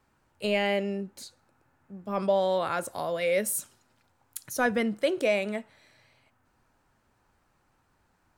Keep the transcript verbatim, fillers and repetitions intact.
and Bumble as always. So I've been thinking,